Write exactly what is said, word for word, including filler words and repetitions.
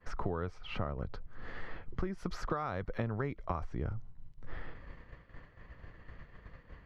Chorus Charlotte. Please subscribe and rate Ossia.